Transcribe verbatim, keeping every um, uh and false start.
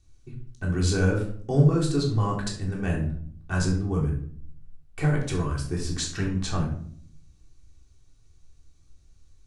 and reserve, almost as marked in the men as in the women, characterized this extreme tone.